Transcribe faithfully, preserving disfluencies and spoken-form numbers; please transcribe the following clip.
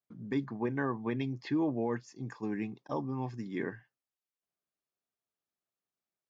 Big Winner winning two awards including Album of the Year.